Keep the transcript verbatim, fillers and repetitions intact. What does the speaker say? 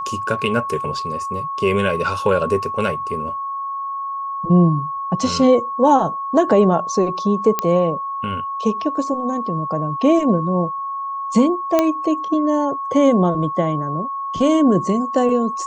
きっかけになってるかもしれないですね。ゲーム内で母親が出てこないっていうのは。うん。私は、なんか今、それ聞いてて、うん。結局その、なんていうのかな、ゲームの全体的なテーマみたいなの、ゲーム全体を